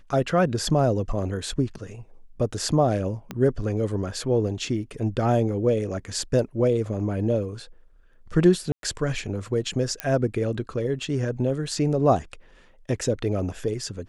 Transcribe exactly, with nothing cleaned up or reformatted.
I tried to smile upon her sweetly, but the smile, rippling over my swollen cheek and dying away like a spent wave on my nose, produced an expression of which Miss Abigail declared she had never seen the like, excepting on the face of a